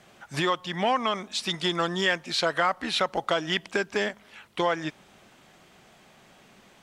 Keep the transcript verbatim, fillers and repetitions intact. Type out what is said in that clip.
Διότι μόνον στην κοινωνία της αγάπης αποκαλύπτεται το αληθινό